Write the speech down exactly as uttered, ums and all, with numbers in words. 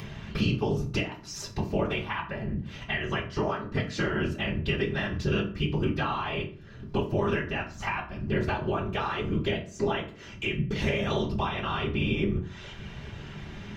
people's deaths before they happen, and is like drawing pictures and giving them to the people who die before their deaths happen. There's that one guy who gets like impaled by an I-beam,